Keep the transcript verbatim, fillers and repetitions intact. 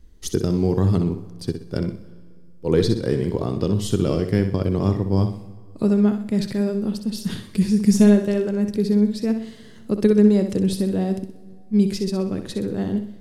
sitä murhan, mutta sitten poliisit ei niinku antanut sille oikein painoarvoa. Ota, mä keskeytän taas tässä kysellä teiltä näitä kysymyksiä. Oletteko te miettinyt silleen, että miksi se on vaikka silleen